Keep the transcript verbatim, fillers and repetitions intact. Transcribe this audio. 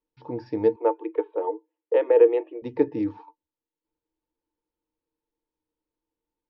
de conhecimento na aplicação é meramente indicativo.